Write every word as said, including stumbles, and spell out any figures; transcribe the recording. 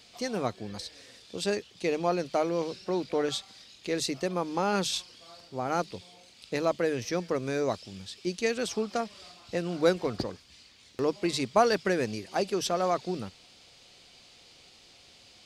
tiene vacunas. Entonces queremos alentar a los productores que el sistema más barato es la prevención por medio de vacunas y que resulta en un buen control. Lo principal es prevenir, hay que usar la vacuna.